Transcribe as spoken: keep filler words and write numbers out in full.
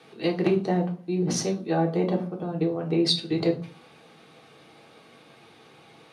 agreed that we save your data for twenty-one days to detect